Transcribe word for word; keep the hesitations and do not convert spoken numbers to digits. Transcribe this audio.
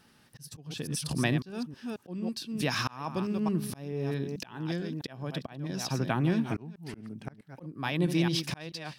historische Instrumente. Und wir haben, weil Daniel, der heute bei mir ist, hallo Daniel, hallo, schönen guten Tag. Und meine Wenigkeit